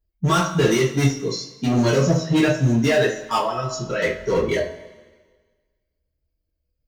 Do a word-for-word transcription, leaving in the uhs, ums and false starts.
Más de diez discos y numerosas giras mundiales avalan su trayectoria.